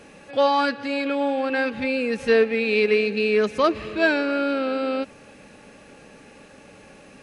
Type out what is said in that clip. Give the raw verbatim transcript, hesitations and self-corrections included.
قاتلون في سبيله صفا